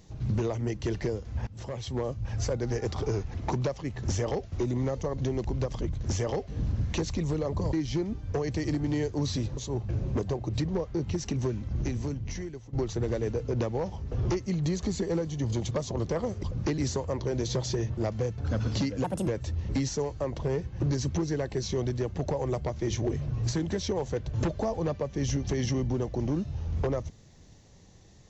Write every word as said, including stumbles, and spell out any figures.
blâmer quelqu'un, franchement, ça devait être euh, Coupe d'Afrique, zéro. Éliminatoire d'une Coupe d'Afrique, zéro. Qu'est-ce qu'ils veulent encore? Les jeunes ont été éliminés aussi. Mais donc, dites-moi, eux, qu'est-ce qu'ils veulent? Ils veulent tuer le football sénégalais d'abord. Et ils disent que c'est El Hadji Diouf. Je ne suis pas sur le terrain. Et ils sont en train de chercher la bête. La qui, la bête. Ils sont en train de se poser la question de dire pourquoi on ne l'a pas fait jouer. C'est une question en fait. Pourquoi on n'a pas fait, jou- fait jouer Bouna Koundoul? On a